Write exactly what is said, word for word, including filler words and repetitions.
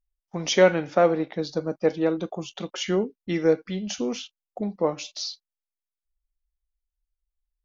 Funcionen fàbriques de material de construcció i de pinsos composts.